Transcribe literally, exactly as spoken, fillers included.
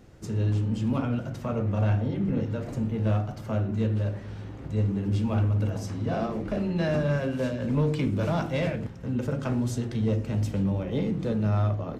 مجموعه من الاطفال البراعم اضافه الى اطفال ديال ديال المجموعه المدرسيه، وكان الموكب رائع. الفرقه الموسيقيه كانت في الموعد، لان